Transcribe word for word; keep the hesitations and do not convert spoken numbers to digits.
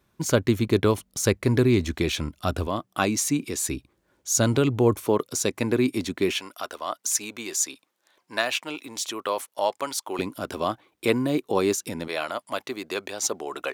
Certificate of secondary education അഥവാ ICSE, central board for secondary education അഥവാ CBSE, national institute of open schooling അഥവാ NIOS എന്നിവയാണ് മറ്റ് വിദ്യാഭ്യാസ ബോർഡുകൾ.